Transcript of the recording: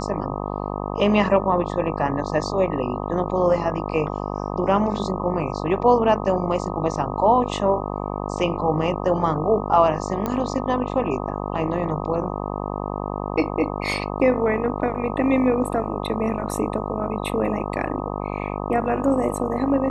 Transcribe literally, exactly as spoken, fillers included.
semana, es mi arroz con habichuela y carne. O sea, eso es ley. Yo no puedo dejar de que durar mucho sin comer eso. Yo puedo durarte un mes sin comer sancocho, sin comerte un mangú. Ahora, sin un arrocito y una habichuelita, ay no, yo no puedo. Qué bueno, para mí también me gusta mucho mi arrocito con habichuela y carne. Y hablando de eso, déjame